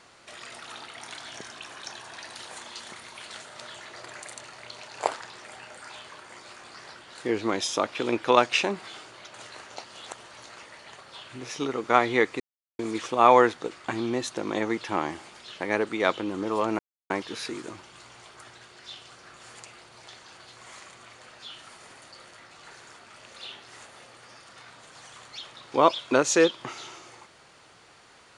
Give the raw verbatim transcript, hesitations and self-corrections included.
Here's my succulent collection. This little guy here gives me flowers, but I miss them every time. I gotta be up in the middle of the night to see them. Well, that's it.